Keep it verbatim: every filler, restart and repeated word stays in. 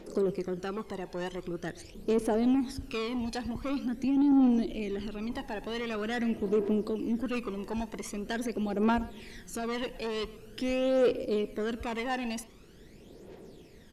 con los que contamos para poder reclutar. Eh, sabemos que muchas mujeres no tienen eh, las herramientas para poder elaborar un currículum, un currículum, cómo presentarse, cómo armar, saber eh, qué eh, poder cargar en este